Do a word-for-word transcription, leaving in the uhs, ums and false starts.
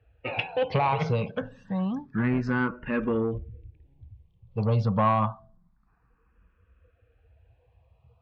Classic. See? Razor, Pebble. The Razor bar.